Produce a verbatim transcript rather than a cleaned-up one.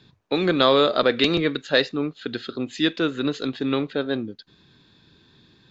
ungenaue, aber gängige Bezeichnung für differenzierte Sinnesempfindungen verwendet.